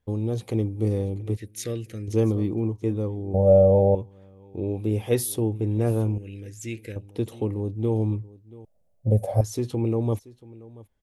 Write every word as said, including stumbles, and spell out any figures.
والناس كانت ب- بتتسلطن زي ما بيقولوا كده و... و... وبيحسوا بالنغم والمزيكا بتدخل ودنهم، بتحسسهم ان هم